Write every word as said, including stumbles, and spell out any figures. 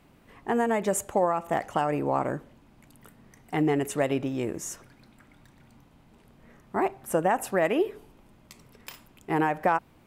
And then I just pour off that cloudy water, and then it's ready to use. All right, so that's ready. And I've got